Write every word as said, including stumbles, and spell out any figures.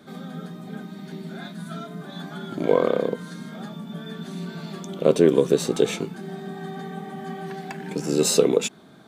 Wow. I do love this edition, because there's just so much